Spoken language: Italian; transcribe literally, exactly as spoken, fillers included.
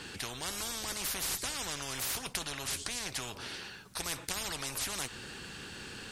ma non manifestavano il frutto dello Spirito, come Paolo menziona